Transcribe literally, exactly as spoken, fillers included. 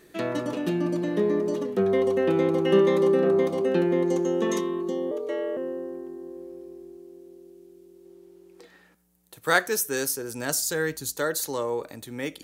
To practice this, it is necessary to start slow and to make